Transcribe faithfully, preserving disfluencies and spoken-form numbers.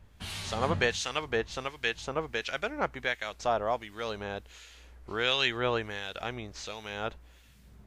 Son of a bitch, son of a bitch, son of a bitch, son of a bitch. I better not be back outside or I'll be really mad. Really, really mad. I mean so mad.